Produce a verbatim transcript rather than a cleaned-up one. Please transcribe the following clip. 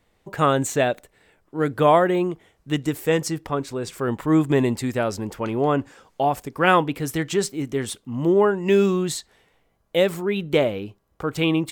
concept regarding the defensive punch list for improvement in two thousand twenty-one off the ground, because there just there's more news every day pertaining